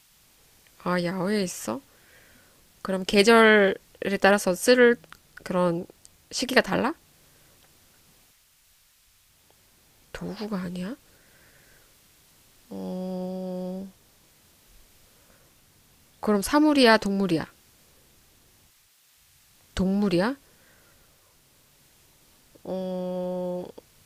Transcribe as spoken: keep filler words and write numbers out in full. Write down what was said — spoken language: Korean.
아, 야외에 있어? 그럼 계절에 따라서 쓸 그런 시기가 달라? 도구가 아니야? 어, 그럼 사물이야, 동물이야? 동물이야? 어,